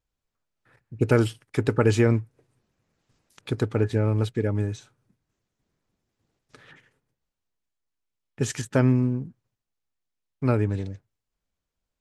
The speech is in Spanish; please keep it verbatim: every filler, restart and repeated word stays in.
¿Qué tal? ¿Qué te parecieron? ¿Qué te parecieron las pirámides? Es que están... No, dime, dime.